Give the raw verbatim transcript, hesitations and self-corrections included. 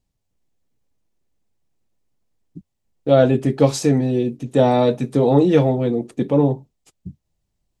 Ouais, elle était corsée, mais t'étais à... t'étais en hire en vrai, donc t'étais pas loin.